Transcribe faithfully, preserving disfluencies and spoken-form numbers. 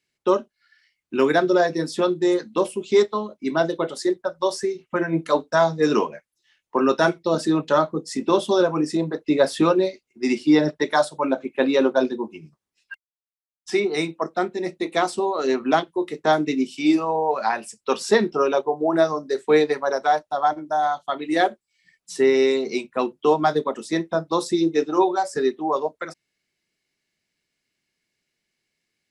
logrando la detención de dos sujetos y más de cuatrocientas dosis fueron incautadas de droga. Por lo tanto, ha sido un trabajo exitoso de la Policía de Investigaciones, dirigida en este caso por la Fiscalía Local de Coquimbo. Sí, es importante en este caso, eh, blancos que estaban dirigidos al sector centro de la comuna, donde fue desbaratada esta banda familiar. Se incautó más de cuatrocientas dosis de droga, se detuvo a dos personas.